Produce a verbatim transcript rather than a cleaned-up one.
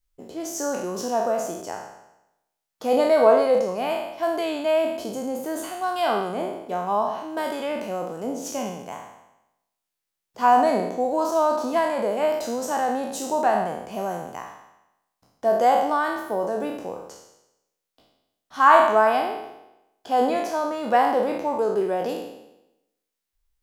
필수 요소라고 할 수 있죠. 개념의 원리를 통해 현대인의 비즈니스 상황에 어울리는 영어 한마디를 배워보는 시간입니다. 다음은 보고서 기한에 대해 두 사람이 주고받는 대화입니다. The deadline for the report. Hi Brian, can you tell me when the report will be ready?